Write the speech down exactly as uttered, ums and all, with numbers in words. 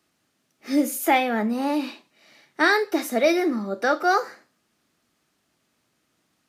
うっさいわね。あんたそれでも男？